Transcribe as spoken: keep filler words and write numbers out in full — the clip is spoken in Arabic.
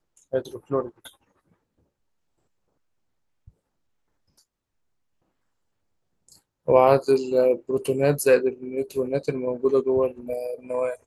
هيدروكلوريك. وعدد البروتونات زائد النيوترونات الموجودة جوه النواة.